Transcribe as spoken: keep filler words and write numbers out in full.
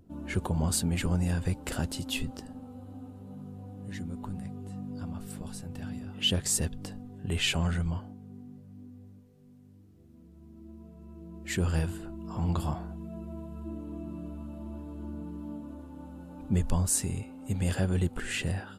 Je commence mes journées avec gratitude. Je me connecte à ma force intérieure. J'accepte les changements. Je rêve en grand. Mes pensées et mes rêves les plus chers